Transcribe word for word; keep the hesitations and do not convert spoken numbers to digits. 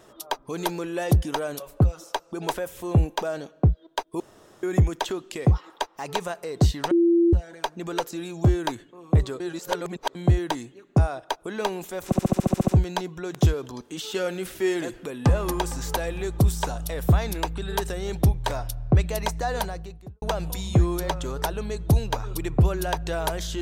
Only mo like you run, of course. We mo fe phone pan. Only mo choke. I give her head, she run. Nibo lati ri were. Ejo, eri style me Mary. Ah, Olohun fe fún mi ní blow job. Iṣẹ́ onífèrè. Ẹ pẹ̀lẹ́ o, sister ile kusa. Ẹ fine n kí ló dé tẹ̀yin buka. Make a stallion agege lo wan bi o. Ejo, ta ló me gun wa. We the ball down.